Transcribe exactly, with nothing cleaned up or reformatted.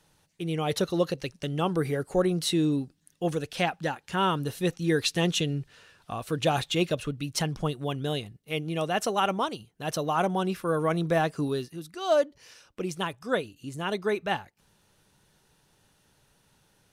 and, you know, I took a look at the, the number here. According to over the cap dot com, the fifth year extension uh, for Josh Jacobs would be ten point one million dollars. And, you know, that's a lot of money. That's a lot of money for a running back who is who's good, but he's not great. He's not a great back.